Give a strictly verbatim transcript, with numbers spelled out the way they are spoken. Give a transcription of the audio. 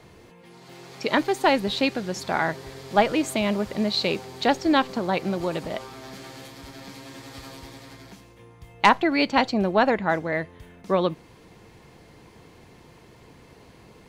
To emphasize the shape of the star, lightly sand within the shape just enough to lighten the wood a bit. After reattaching the weathered hardware, roll a